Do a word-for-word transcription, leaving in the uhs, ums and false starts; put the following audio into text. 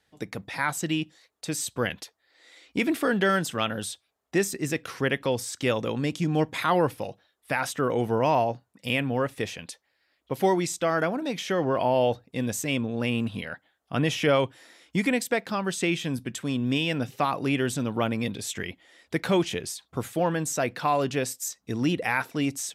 the capacity to sprint. Even for endurance runners, this is a critical skill that will make you more powerful, faster overall, and more efficient. Before we start, I want to make sure we're all in the same lane here. On this show, you can expect conversations between me and the thought leaders in the running industry, the coaches, performance psychologists, elite athletes,